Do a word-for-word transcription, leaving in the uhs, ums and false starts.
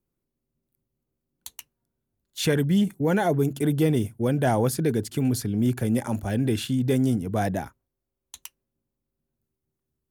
Carbi wani abin ƙirge ne wanda wasu daga cikin Musulmi kan yi amfani da shi don yin ibada.